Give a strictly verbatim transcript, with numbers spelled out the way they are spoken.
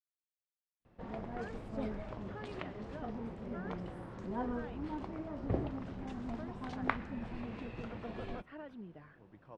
사라집니다.